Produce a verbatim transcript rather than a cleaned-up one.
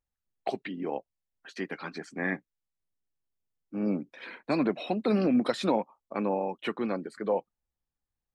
コピーをしていた感じですね。うん。なので、本当にもう昔の、あの、曲なんですけど、